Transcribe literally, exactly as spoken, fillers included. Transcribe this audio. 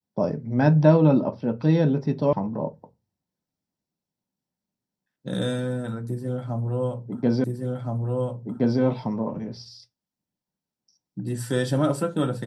طيب، ما الدولة الأفريقية التي تعرف حمراء؟ آه الجزيرة الحمراء. الجزيرة الجزيرة الحمراء الجزيرة الحمراء، يس. دي في شمال أفريقيا ولا فين؟